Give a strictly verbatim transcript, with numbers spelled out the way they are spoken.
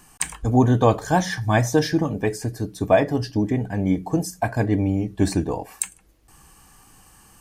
Er wurde dort rasch Meisterschüler und wechselte zu weiteren Studien an die Kunstakademie Düsseldorf.